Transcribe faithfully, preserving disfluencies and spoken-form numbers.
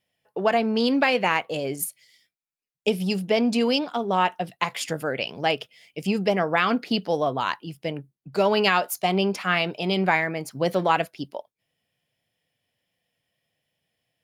What I mean by that is if you've been doing a lot of extroverting, like if you've been around people a lot, you've been going out, spending time in environments with a lot of people,